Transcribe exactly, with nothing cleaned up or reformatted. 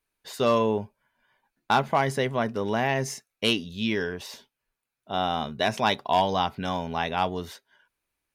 So I'd probably say for like the last eight years, uh, that's like all I've known. Like I was